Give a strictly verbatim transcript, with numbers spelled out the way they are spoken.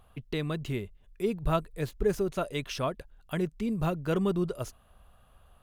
लाट्टेमध्ये एक भाग एस्प्रेसोचा एक शॉट आणि तीन भाग गर्म दूध असते.